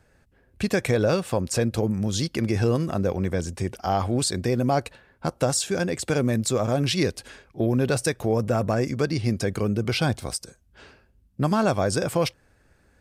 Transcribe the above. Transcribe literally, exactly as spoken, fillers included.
Peter Keller vom Zentrum Musik im Gehirn an der Universität Aarhus in Dänemark hat das für ein Experiment so arrangiert, ohne dass der Chor dabei über die Hintergründe Bescheid wusste. Normalerweise erforscht